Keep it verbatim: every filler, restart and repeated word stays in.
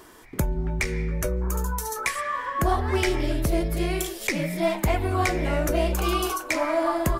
What we need to do is let everyone know we're equal.